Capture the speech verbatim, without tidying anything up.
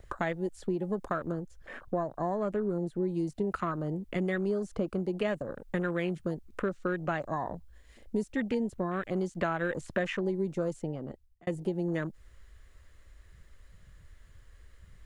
private suite of apartments, while all other rooms were used in common and their meals taken together, an arrangement preferred by all. Mister Dinsmore and his daughter especially rejoicing in it, as giving them